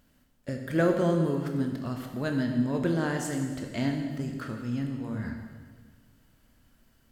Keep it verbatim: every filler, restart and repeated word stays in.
a global movement of women mobilizing to end the Korean War.